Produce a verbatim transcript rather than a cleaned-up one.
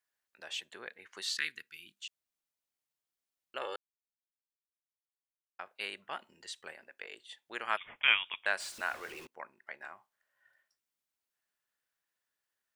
That should do it. If we save the page, load, have a button display on the page. We don't have, that's not really important right now.